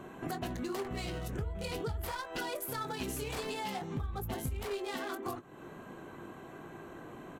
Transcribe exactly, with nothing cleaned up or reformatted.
как любишь. Руки, глаза твои самые синие. Мама, спаси меня.